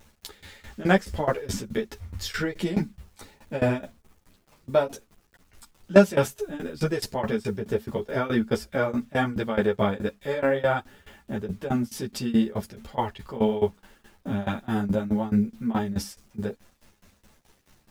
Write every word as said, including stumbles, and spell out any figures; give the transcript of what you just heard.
The next part is a bit tricky, uh, but let's just, uh, so this part is a bit difficult. L because L, M divided by the area, and the density of the particle, uh, and then one minus the